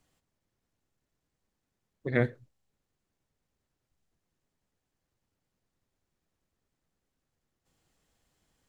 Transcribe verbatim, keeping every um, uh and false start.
أها.